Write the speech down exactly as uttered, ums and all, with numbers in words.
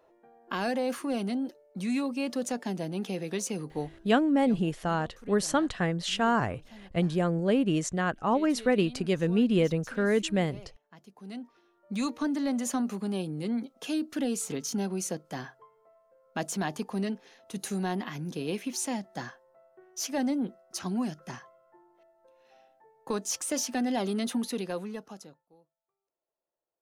아흘의 후예는 뉴욕에 도착한다는 계획을 세우고 Young men, he thought, were sometimes shy, and young ladies not always ready to give immediate encouragement. 아티코는 뉴펀들랜드 섬 부근에 있는 케이프레이스를 지나고 있었다. 마침 아티코는 두툼한 안개에 휩싸였다. 시간은 정오였다. 곧 식사 시간을 알리는 종소리가 울려 퍼졌고